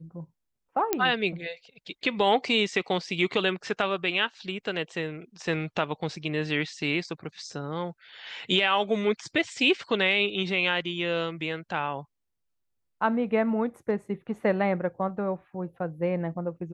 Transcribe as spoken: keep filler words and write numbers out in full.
Tipo, só Ai, isso. amiga, que, que bom que você conseguiu, que eu lembro que você estava bem aflita, né? De Você, você não estava conseguindo exercer sua profissão. E é algo muito específico, né? Engenharia ambiental. Amiga, é muito específico. E você lembra quando eu fui fazer, né? Quando eu fiz